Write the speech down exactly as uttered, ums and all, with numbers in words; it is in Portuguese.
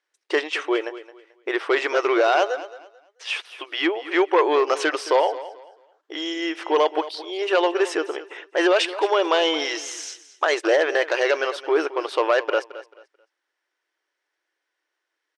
que a gente foi, né? Ele foi de madrugada, subiu, viu o nascer do sol e ficou lá um pouquinho e já logo desceu também. Mas eu acho que como é mais, mais leve, né? Carrega menos coisa quando só vai pra...